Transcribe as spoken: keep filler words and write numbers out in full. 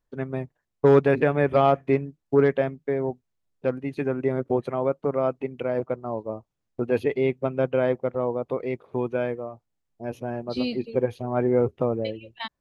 सोचने में। तो जैसे हमें रात दिन पूरे टाइम पे वो जल्दी से जल्दी हमें पहुंचना होगा, तो रात दिन ड्राइव करना होगा। तो जैसे एक बंदा ड्राइव कर रहा होगा तो एक सो जाएगा, ऐसा है, जी मतलब इस जी। तरह से हमारी व्यवस्था हो देखिए जाएगी।